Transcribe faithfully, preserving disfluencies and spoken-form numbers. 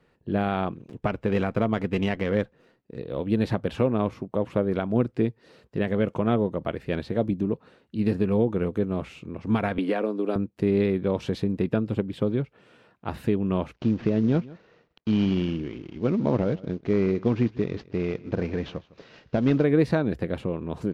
la parte de la trama que tenía que ver, eh, o bien esa persona o su causa de la muerte, tenía que ver con algo que aparecía en ese capítulo, y desde luego creo que nos, nos maravillaron durante los sesenta y tantos episodios hace unos quince años, y, y bueno, vamos a ver en qué consiste este regreso. También regresa, en este caso no